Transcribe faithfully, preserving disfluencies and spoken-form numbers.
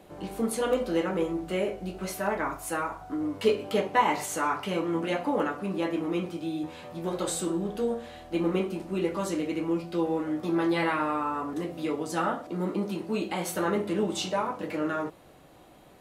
il funzionamento della mente di questa ragazza mh, che, che è persa, che è un'ubriacona, quindi ha dei momenti di, di vuoto assoluto, dei momenti in cui le cose le vede molto mh, in maniera nebbiosa, i momenti in cui è estremamente lucida perché non ha